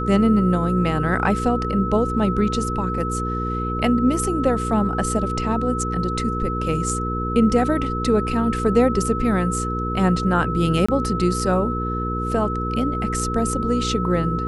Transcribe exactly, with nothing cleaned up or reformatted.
Then in a knowing manner I felt in both my breeches pockets, and missing therefrom a set of tablets and a toothpick case, endeavored to account for their disappearance, and not being able to do so, felt inexpressibly chagrined.